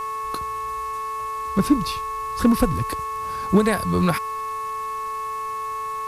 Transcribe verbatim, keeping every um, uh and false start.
ما فهمتش، خي من فضلك وانا